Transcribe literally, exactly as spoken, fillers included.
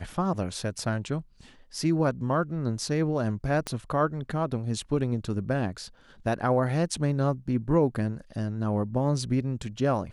"My father," said Sancho, "see what marten and sable and pads of cotton cotton he's putting into the bags, that our heads may not be broken and our bones beaten to jelly."